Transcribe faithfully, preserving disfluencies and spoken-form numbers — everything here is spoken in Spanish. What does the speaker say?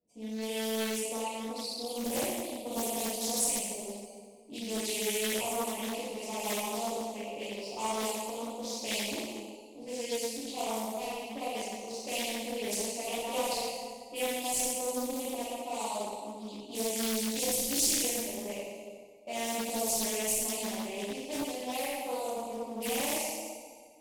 Si no está en costumbre, como muchos acentos, y yo llegué a una que pues hablábamos sobre ellos, hablan como costeño, entonces ellos escuchaban para ese costeño, que ellos hasta la playa, y era un acento muy marcado, y es difícil de entender. Entonces, mañana, el tipo de